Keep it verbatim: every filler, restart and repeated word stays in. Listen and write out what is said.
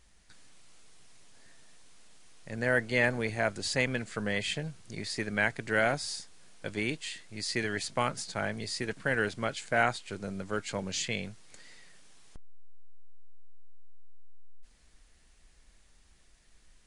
And there again we have the same information. You see the M A C address of each, you see the response time, you see the printer is much faster than the virtual machine.